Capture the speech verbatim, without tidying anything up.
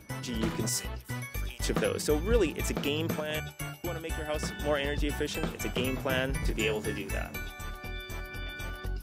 you can see each of those. So really, it's a game plan. If you want to make your house more energy efficient, it's a game plan to be able to do that.